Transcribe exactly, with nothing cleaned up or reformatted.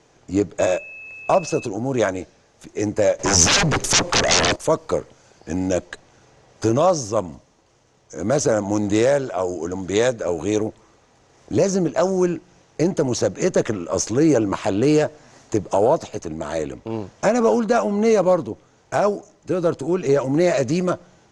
يبقى ابسط الامور يعني انت ازاي بتفكر او هتفكر انك تنظم مثلا مونديال او اولمبياد او غيره، لازم الاول انت مسابقتك الاصليه المحليه تبقى واضحه المعالم. م. انا بقول ده امنيه برضو، او تقدر تقول هي امنيه قديمه